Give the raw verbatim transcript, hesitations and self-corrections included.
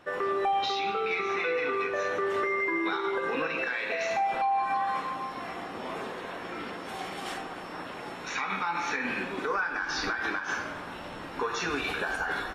さんばん線ドアが閉まります。ご注意ください。